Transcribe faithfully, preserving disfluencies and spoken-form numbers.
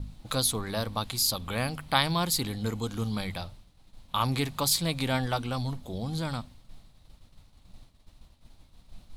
तुमकां सोडल्यार बाकी सगळ्यांक टायमार सिलिंडर बदलून मेळटा. आमगेर कसलें गिराण लागलां म्हूण कोण जाणा.